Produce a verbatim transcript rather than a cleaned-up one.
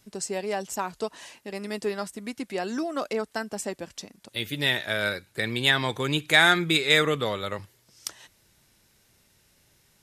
si è rialzato il rendimento dei nostri B T P all'uno virgola ottantasei per cento. E infine eh, terminiamo con i cambi euro-dollaro.